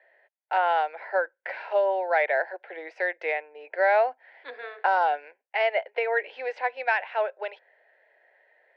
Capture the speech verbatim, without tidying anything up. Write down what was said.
um, her co-writer, her producer, Dan Nigro. Mm-hmm. Um, and they were, he was talking about how when he,